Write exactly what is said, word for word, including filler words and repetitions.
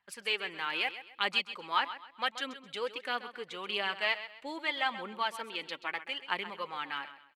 சுதேவன் நாயர், அஜித் குமார் மற்றும் ஜோதிகாவுக்கு ஜோடியாக பூவெல்லாம் முன்வாசம் என்ற படத்தில் அறிமுகமானார்.